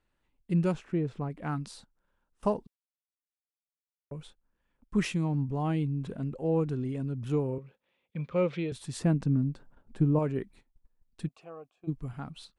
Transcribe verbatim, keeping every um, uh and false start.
industrious like ants, thought pushing on blind and orderly and absorbed, impervious to sentiment, to logic, to terror too perhaps.